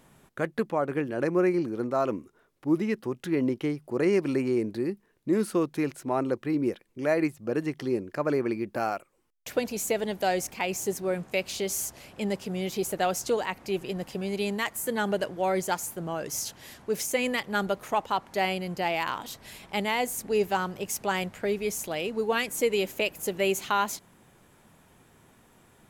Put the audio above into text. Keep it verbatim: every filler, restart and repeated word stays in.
கட்டுப்பாடுகள் நடைமுறையில் இருந்தாலும் புதிய தொற்று எண்ணிக்கை குறையவில்லையே என்று நியூ சவுத் வேல்ஸ் மாநில பிரீமியர் கிளாடிஸ் பெர்ஜிக்லியன் கவலை வெளியிட்டார். twenty-seven of those cases were infectious in the community, so they were still active in the community, and that's the number that worries us the most. We've seen that number crop up day in and day out, and as we've um, explained previously, we won't see the effects of these harsh